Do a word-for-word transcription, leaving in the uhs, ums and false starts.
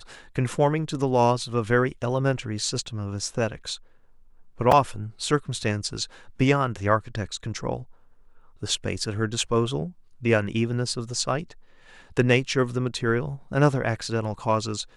conforming to the laws of a very elementary system of aesthetics, but often circumstances beyond the architect's control. The space at her disposal, the unevenness of the site, the nature of the material, and other accidental causes